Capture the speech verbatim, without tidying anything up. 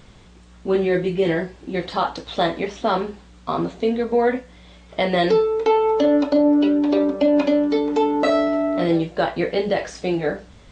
when you're a beginner, you're taught to plant your thumb on the fingerboard, and then and then you've got your index finger